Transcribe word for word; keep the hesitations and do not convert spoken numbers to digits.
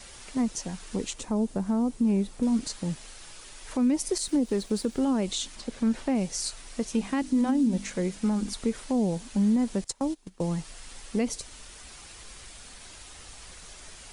letter which told the hard news bluntly, for Mister Smithers was obliged to confess that he had known the truth months before and never told the boy, lest